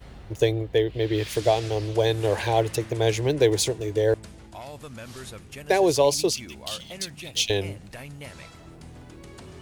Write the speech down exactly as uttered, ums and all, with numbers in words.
Thing they maybe had forgotten on when or how to take the measurement. They were certainly there. All the members of Genesis that was also something are energetic and dynamic.